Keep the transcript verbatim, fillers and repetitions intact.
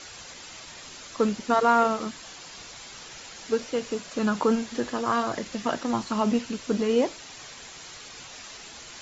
كنت طالعة بصي يا ستي، انا كنت طالعة اتفقت مع صحابي في الكلية